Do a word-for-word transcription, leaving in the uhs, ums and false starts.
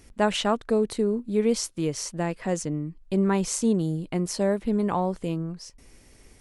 Thou shalt go to Eurystheus thy cousin, in Mycenae, and serve him in all things.